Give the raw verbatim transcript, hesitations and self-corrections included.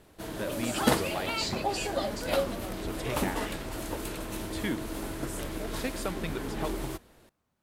that leads to the light. So take action. Two, take something that's helpful.